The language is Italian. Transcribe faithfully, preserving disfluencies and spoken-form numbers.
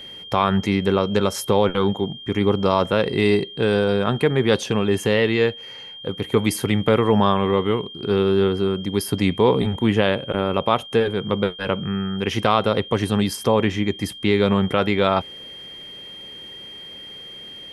tanti della, della storia comunque più ricordata e eh, anche a me piacciono le serie eh, perché ho visto l'Impero Romano proprio eh, di questo tipo in cui c'è eh, la parte vabbè, era, mh, recitata e poi ci sono gli storici che ti spiegano in pratica